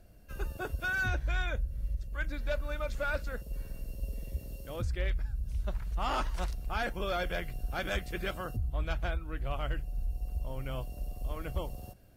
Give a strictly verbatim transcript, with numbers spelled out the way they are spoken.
Sprint is definitely much faster. No escape. Ah! I will. I beg. I beg to differ on that regard. Oh no. Oh no.